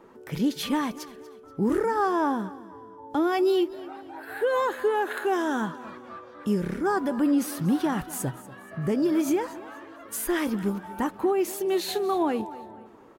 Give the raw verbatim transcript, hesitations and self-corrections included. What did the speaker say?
кричать «Ура!», а они «Ха-ха-ха!» И рада бы не смеяться, да нельзя. Царь был такой смешной.